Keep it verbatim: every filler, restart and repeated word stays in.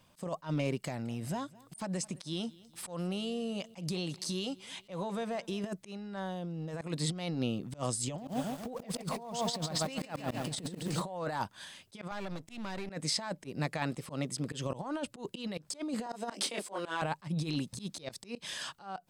Αφροαμερικανίδα, φανταστική, φωνή αγγελική. Εγώ βέβαια είδα την ε, μετακλωτισμένη version που ευτυχώς σεβαστήκαμε και στη χώρα και βάλαμε τη Μαρίνα τη Σάτη να κάνει τη φωνή της Μικρής Γοργόνας, που είναι και μηγάδα και φωνάρα αγγελική και αυτή.